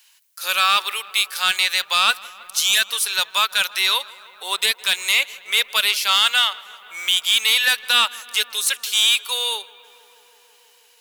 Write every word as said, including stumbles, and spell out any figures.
खराब रुट्टी खाने दे बाद जियां तुस लब्भा करदे हो ओह्दे कन्नै में परेशान आं। मिगी नहीं लगदा जे तुस ठीक हो।